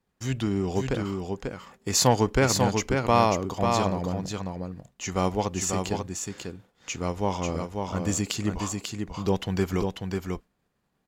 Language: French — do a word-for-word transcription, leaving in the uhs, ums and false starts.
Vu de repères. De repères. Et sans repères, sans bien, repères tu peux pas, bien, tu peux grandir, pas normalement. grandir normalement. Tu vas avoir des, tu vas séquelles. Avoir des séquelles. Tu vas avoir, tu vas avoir euh, un, déséquilibre un déséquilibre dans ton développement.